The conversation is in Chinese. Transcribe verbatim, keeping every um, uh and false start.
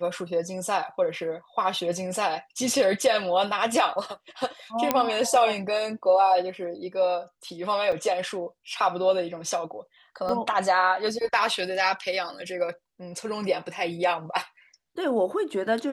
个数学竞赛或者是化学竞赛，机器人建模拿奖了，这方面的效应跟国外就是一个体育方面有建树差不多的一种效果。可能大家尤其是大学对大家培养的这个嗯侧重点不太一样吧。对，我会觉得就